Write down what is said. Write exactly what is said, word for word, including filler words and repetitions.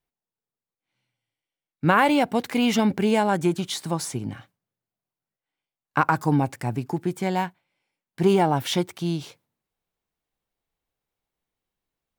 Mária pod krížom prijala dedičstvo syna. A ako matka vykupiteľa prijala všetkých